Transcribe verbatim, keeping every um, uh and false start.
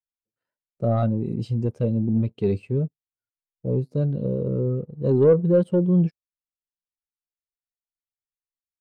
Daha, hani, işin detayını bilmek gerekiyor. O yüzden, eee, ya, zor bir ders olduğunu düş